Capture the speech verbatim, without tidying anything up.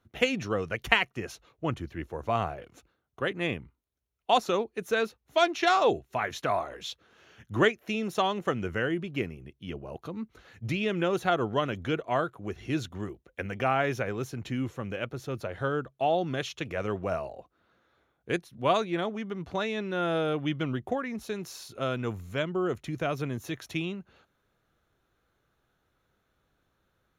Pedro the Cactus, one two three four five. Great name. Also, it says, fun show, five stars. Great theme song from the very beginning. You're welcome. D M knows how to run a good arc with his group, and the guys I listened to from the episodes I heard all mesh together well. It's, well, you know, we've been playing, uh, we've been recording since uh, November of two thousand sixteen.